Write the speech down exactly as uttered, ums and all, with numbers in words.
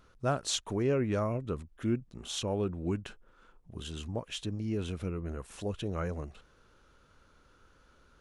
That square yard of good and solid wood was as much to me as if it had been a floating island.